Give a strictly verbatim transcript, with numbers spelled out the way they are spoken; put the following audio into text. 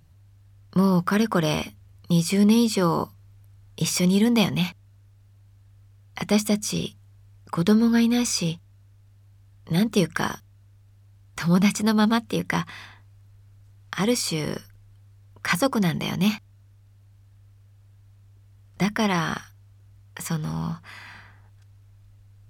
もうかれこれにじゅうねん以上一緒にいるんだよね。私たち子供がいないし、なんていうか友達のままっていうか、ある種家族なんだよね。だからその